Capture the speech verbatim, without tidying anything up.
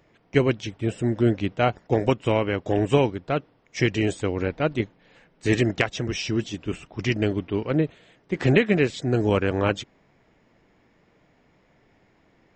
교버직디 숨군기다 공부조업에 공조기다 최진서래다 디 제림 갸침부 시우지도 구리는 것도 아니 디 근데 근데 쓰는 거래 아직